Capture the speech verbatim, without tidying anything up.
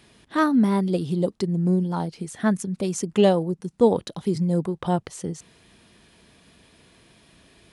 How manly he looked in the moonlight, his handsome face aglow with the thought of his noble purposes.